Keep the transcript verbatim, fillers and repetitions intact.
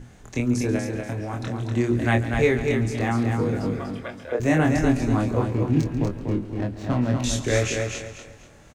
things that I, I want them to do, and I've pared things down for them. But then I'm thinking like, okay, these poor kids had so much stress